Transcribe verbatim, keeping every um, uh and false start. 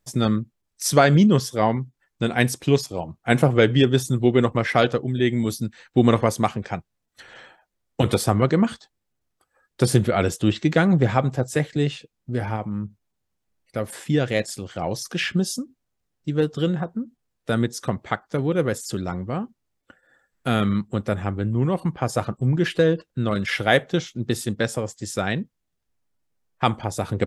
einem zwei Minus Raum einen eins Plus Raum. Einfach, weil wir wissen, wo wir nochmal Schalter umlegen müssen, wo man noch was machen kann. Und das haben wir gemacht. Das sind wir alles durchgegangen. Wir haben tatsächlich, wir haben, ich glaube, vier Rätsel rausgeschmissen, die wir drin hatten, damit es kompakter wurde, weil es zu lang war. Ähm, und dann haben wir nur noch ein paar Sachen umgestellt, einen neuen Schreibtisch, ein bisschen besseres Design, haben ein paar Sachen